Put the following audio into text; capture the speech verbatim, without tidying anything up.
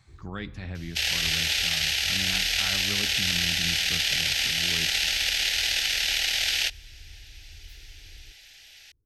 great to have you as part of Red Sky. I mean, I, I really can't imagine you supposed to have your voice.